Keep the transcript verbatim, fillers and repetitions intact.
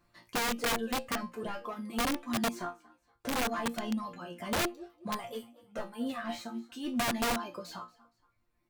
केही जरुरी काम पूरा गर्नै पर्नेछ। तर वाइफाई नभएकाले मलाई एकदमै आशंकित बनाइरहेको छ।